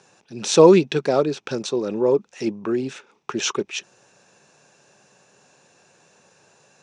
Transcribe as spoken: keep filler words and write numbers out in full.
And so he took out his pencil and wrote a brief prescription.